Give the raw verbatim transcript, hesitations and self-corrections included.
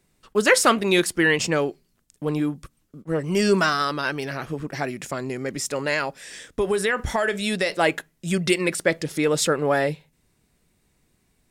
Was there something you experienced, you know, when you were a new mom? I mean, how, how do you define new? Maybe still now. But was there a part of you that, like, you didn't expect to feel a certain way?